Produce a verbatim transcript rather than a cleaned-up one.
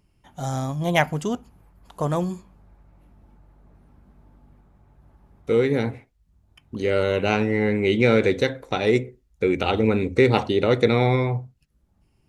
Ờ, nghe nhạc một chút. Còn ông? Tới ha, giờ đang nghỉ ngơi thì chắc phải tự tạo cho mình một kế hoạch gì đó cho nó